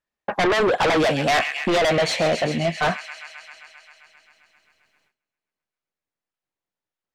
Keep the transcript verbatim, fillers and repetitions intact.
ตะเลิกหรืออะไรอย่างเงี้ยมีอะไรมาแชร์กันไหมคะ